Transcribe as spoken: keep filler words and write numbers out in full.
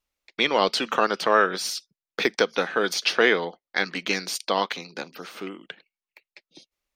Meanwhile, two Carnotaurs picked up the herd's trail and began stalking them for food.